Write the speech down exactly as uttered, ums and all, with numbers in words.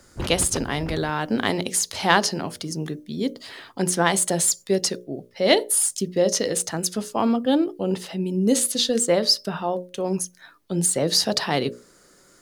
Gästin eingeladen, eine Expertin auf diesem Gebiet. Und zwar ist das Birte Opitz. Die Birte ist Tanzperformerin und feministische Selbstbehauptungs- und Selbstverteidigungsexpertin.